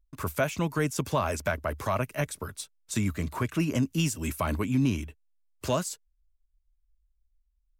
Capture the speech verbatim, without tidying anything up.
Professional-grade supplies backed by product experts so you can quickly and easily find what you need. Plus,